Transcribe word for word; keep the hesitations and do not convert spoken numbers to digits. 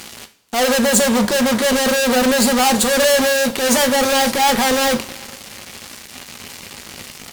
हरकतों से भूखे भूखे मर रहे, घर में से बाहर छोड़ रहे हैं, कैसा करना है, क्या खाना है।